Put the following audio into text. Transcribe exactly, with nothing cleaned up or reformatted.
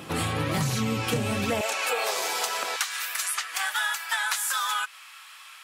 Now she can't let